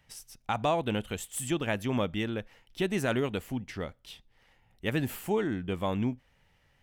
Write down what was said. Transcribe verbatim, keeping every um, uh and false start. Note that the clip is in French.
à bord de notre studio de radio mobile qui a des allures de food truck. Il y avait une foule devant nous.